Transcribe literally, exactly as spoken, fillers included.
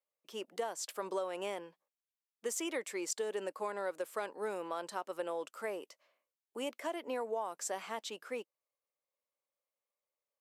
keep dust from blowing in. The cedar tree stood in the corner of the front room on top of an old crate. We had cut it near walks a Hatchie Creek.